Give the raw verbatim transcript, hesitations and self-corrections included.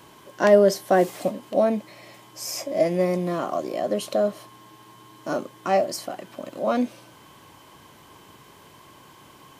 i O S five point one, and then uh, all the other stuff. Um, i O S five point one.